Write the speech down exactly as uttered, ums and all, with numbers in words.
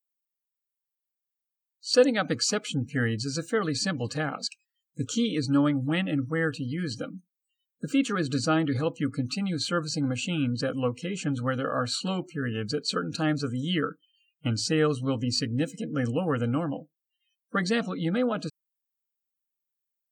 Setting up exception periods is a fairly simple task. The key is knowing when and where to use them. The feature is designed to help you continue servicing machines at locations where there are slow periods at certain times of the year, and sales will be significantly lower than normal. For example, you may want to